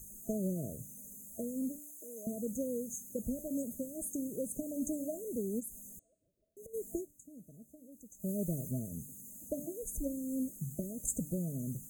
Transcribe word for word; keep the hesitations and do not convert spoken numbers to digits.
Hello. And nowadays, the peppermint frosty is coming to Wendy's. I'm a big tub, and I can't wait to try that one. The House Wine Boxed Blend